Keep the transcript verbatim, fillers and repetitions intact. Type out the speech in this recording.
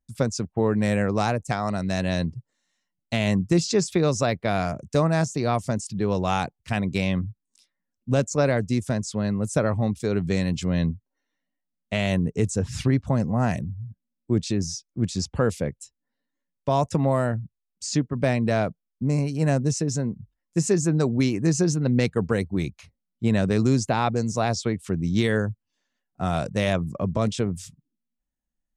defensive coordinator, a lot of talent on that end. And this just feels like a don't ask the offense to do a lot kind of game. Let's let our defense win. Let's let our home field advantage win. And it's a three-point line, which is which is perfect. Baltimore, super banged up. Man, you know, this isn't this isn't the week. This isn't the make or break week. You know, they lose Dobbins last week for the year. Uh, they have a bunch of